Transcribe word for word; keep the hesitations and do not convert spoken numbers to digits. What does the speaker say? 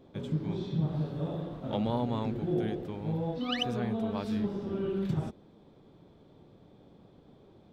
해주고 어마어마한 곡들이 또 세상에 또 아직